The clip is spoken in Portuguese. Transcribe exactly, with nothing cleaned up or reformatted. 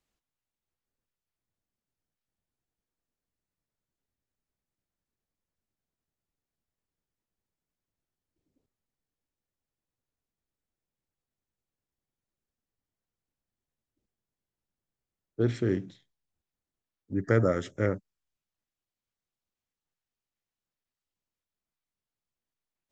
Perfeito. De pedágio. É.